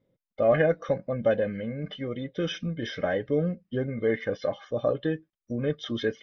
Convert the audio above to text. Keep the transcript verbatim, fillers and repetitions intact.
Daher kommt man bei der mengentheoretischen Beschreibung irgendwelcher Sachverhalte ohne zusätzliche